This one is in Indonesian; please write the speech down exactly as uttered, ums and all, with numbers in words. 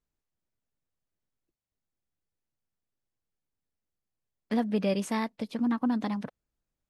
Lebih dari satu, cuman aku nonton yang pertama.